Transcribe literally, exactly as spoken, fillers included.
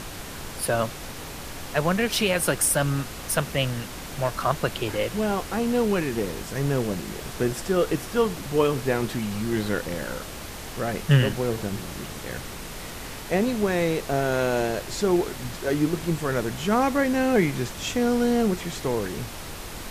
So, I wonder if she has like some something more complicated. Well, I know what it is. I know what it is, but it still it still boils down to user error, right? Mm. It still boils down to user error. Anyway, uh, so are you looking for another job right now? Are you just chilling? What's your story?